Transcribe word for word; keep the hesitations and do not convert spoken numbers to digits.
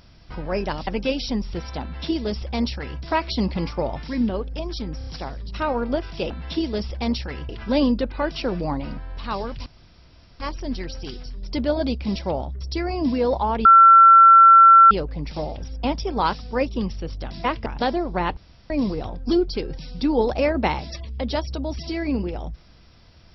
Great navigation system, keyless entry, traction control, remote engine start, power liftgate, keyless entry, lane departure warning, power passenger seat, stability control, steering wheel audio controls, anti-lock braking system, backup, leather wrapped steering wheel, Bluetooth, dual airbags, adjustable steering wheel,